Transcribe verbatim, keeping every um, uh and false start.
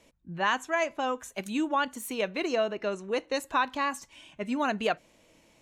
That's right, folks. If you want to see a video that goes with this podcast, if you want to be a